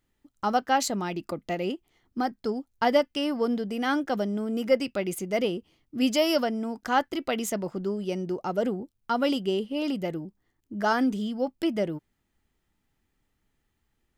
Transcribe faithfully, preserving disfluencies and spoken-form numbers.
ಅವಕಾಶ ಮಾಡಿಕೊಟ್ಟರೆ ಮತ್ತು ಅದಕ್ಕೆ ಒಂದು ದಿನಾಂಕವನ್ನು ನಿಗದಿಪಡಿಸಿದರೆ ವಿಜಯವನ್ನು ಖಾತ್ರಿಪಡಿಸಬಹುದು ಎಂದು ಅವರು ಅವಳಿಗೆ ಹೇಳಿದರು, ಗಾಂಧಿ ಒಪ್ಪಿದರು.